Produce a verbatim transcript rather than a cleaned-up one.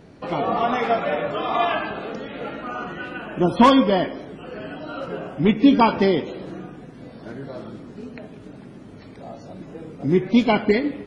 रसोई गैस, मिट्टी का तेल, मिट्टी का तेल